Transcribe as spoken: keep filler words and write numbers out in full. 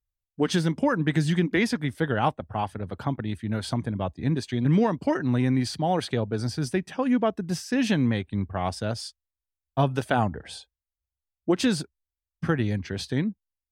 which is important because you can basically figure out the profit of a company if you know something about the industry. And then more importantly, in these smaller scale businesses, they tell you about the decision-making process of the founders, which is pretty interesting.